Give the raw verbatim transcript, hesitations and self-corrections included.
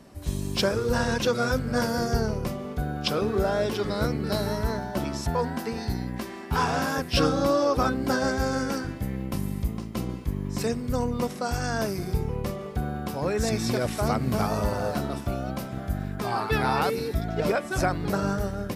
C'è la Giovanna, c'è la Giovanna, rispondi a Giovanna. Se non lo fai, poi lei si, si affanna, alla fine magari ti azzanna.